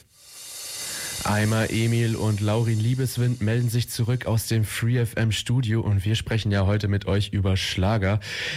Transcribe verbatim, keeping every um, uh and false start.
Eimer, Emil und Laurin Liebeswind melden sich zurück aus dem Free F M Studio und wir sprechen ja heute mit euch über Schlager.